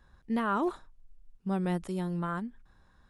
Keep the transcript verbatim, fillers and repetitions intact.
"Now," murmured the young man,